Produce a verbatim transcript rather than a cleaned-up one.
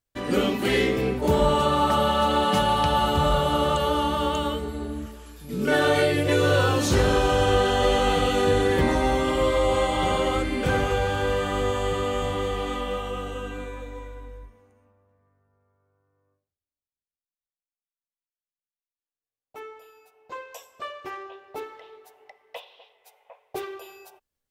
hương vinh quang nơi nước trời muôn đời.